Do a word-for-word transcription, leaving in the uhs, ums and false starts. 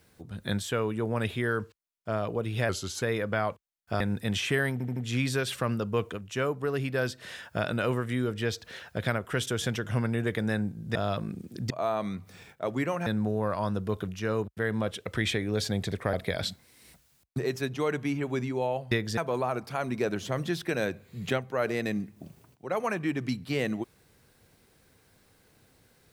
And so you'll want to hear uh, what he has to say about uh, and, and sharing Jesus from the book of Job. Really, he does uh, an overview of just a kind of Christocentric hermeneutic, and then um, um, uh, we don't have and more on the book of Job. Very much appreciate you listening to the Crowdcast. It's a joy to be here with you all. We have a lot of time together, so I'm just going to jump right in. And what I want to do to begin